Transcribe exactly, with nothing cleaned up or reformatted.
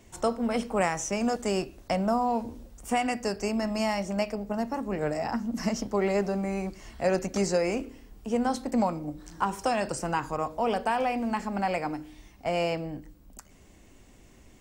Αυτό που με έχει κουράσει είναι ότι ενώ φαίνεται ότι είμαι μια γυναίκα που περνάει πάρα πολύ ωραία, έχει πολύ έντονη ερωτική ζωή, γεννάω σπίτι μόνη μου. Αυτό είναι το στενάχωρο. Όλα τα άλλα είναι να είχαμε να λέγαμε. Ε,